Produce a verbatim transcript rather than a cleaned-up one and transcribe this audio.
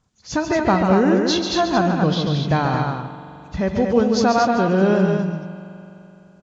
상대방을 칭찬하는 것입니다. 대부분 사람들은